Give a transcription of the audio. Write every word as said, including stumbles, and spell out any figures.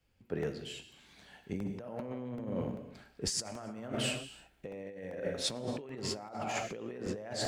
empresas. Então, esses armamentos é, são autorizados pelo Exército